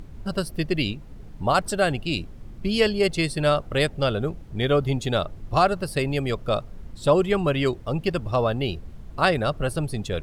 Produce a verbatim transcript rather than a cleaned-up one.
ప్రస్తుత స్థితిని మార్చడానికి పిఎల్ఏ చేసిన ప్రయత్నాలను నిరోధించిన భారత సైన్యం యొక్క శౌర్యం మరియు అంకితభావాన్ని ఆయన ప్రశంసించారు.